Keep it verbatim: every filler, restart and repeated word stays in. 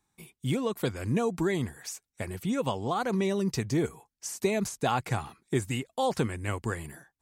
You look for the no-brainers, and if you have a lot of mailing to do, Stamps dot com is the ultimate no-brainer.